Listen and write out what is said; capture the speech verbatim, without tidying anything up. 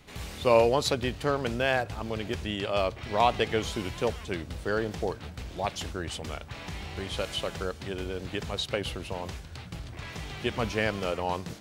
So once I determine that, I'm going to get the uh, rod that goes through the tilt tube. Very important. Lots of grease on that. Grease that sucker up, get it in, get my spacers on, get my jam nut on.